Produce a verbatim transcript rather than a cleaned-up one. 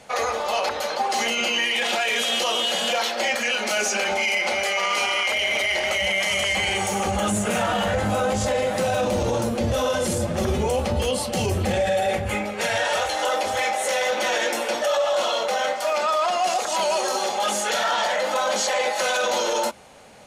واللي هيفضل يحكي المساجين مصر عارفة شايفة وبتصبر وبتصبر لكنها خطفت زمان ضابط. مصر عارفة وشايفة